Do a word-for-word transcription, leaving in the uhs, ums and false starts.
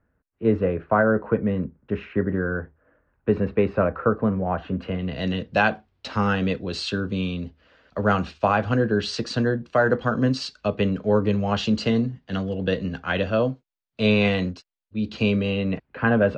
is a fire equipment distributor business based out of Kirkland, Washington. And at that time, it was serving around five hundred or six hundred fire departments up in Oregon, Washington, and a little bit in Idaho. And we came in kind of as